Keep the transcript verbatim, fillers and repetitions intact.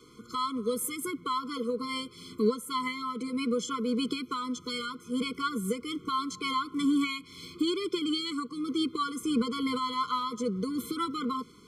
खान गुस्से से पागल हो गए। गुस्सा है ऑडियो में बुशरा बीबी के पांच कैरात हीरे का जिक्र पांच कैरात नहीं है। हीरे के लिए हुकूमती पॉलिसी बदलने वाला आज दूसरों पर बहुत